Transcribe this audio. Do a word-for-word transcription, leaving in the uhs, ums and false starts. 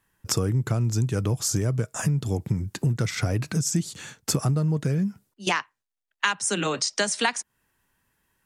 erzeugen kann, sind ja doch sehr beeindruckend. Unterscheidet es sich zu anderen Modellen? Ja, absolut. Das Flachs